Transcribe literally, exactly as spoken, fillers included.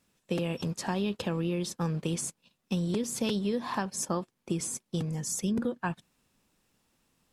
their entire careers on this, and you say you have solved this in a single afternoon.